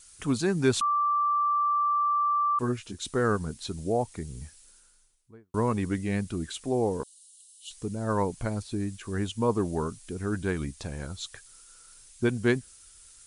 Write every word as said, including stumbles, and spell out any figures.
It was in this first experiments in walking. Later on he began to explore the narrow passage where his mother worked at her daily task. Then ventured